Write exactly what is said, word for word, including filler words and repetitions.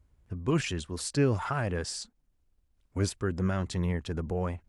"The bushes will still hide us," whispered the mountaineer to the boy.